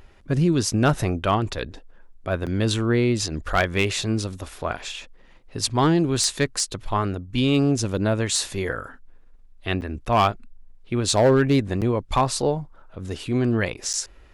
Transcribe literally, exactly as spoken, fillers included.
But he was nothing daunted by the miseries and privations of the flesh. His mind was fixed upon the beings of another sphere, and in thought he was already the new apostle of the human race.